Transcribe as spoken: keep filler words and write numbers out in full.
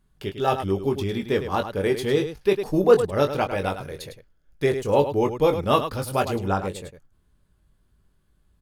કેટલાક લોકો જે રીતે વાત કરે છે તે ખૂબ જ બળતરા પેદા કરે છે. તે ચોકબોર્ડ પર નખ ઘસવા જેવું લાગે છે.